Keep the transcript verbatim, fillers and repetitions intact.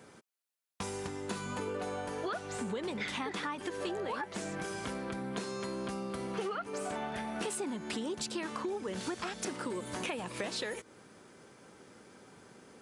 Whoops! Women can't hide the feelings. Whoops! Cause in a pH Care Cool Wind with Active Cool, kaya fresher.